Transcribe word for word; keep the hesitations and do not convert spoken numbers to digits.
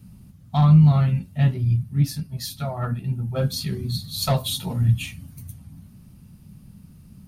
Online Eddie recently starred in the web series "Self Storage".